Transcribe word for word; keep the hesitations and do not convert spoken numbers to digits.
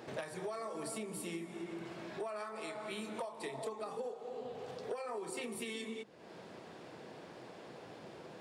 但是我人有信心，我人会比国前做较好，我人有信心。